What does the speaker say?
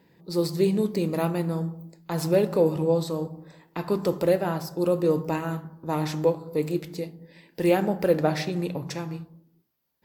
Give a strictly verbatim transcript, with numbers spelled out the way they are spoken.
so zdvihnutým ramenom a s veľkou hrôzou, ako to pre vás urobil Pán, váš Boh v Egypte, priamo pred vašimi očami?